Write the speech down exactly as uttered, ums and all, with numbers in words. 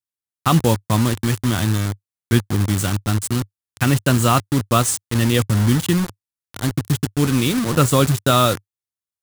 Hamburg komme, ich möchte mir eine Wildblumenwiese anpflanzen, kann ich dann Saatgut, was in der Nähe von München angezüchtet wurde, nehmen oder sollte ich da